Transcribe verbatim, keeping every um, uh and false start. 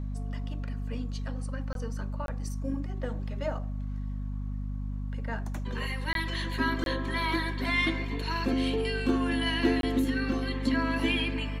Daqui pra frente, ela só vai fazer os acordes com um dedão, quer ver, ó? Pegar.